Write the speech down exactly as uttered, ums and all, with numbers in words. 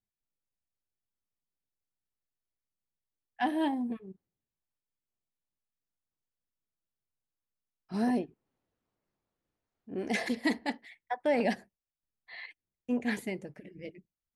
あ、はい、うん。はい。うん。例えが新幹線と比べる。